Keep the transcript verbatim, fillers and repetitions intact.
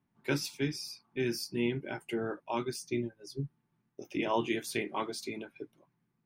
Gusphase is named after Augustinism, the theology of Saint Augustine of Hippo.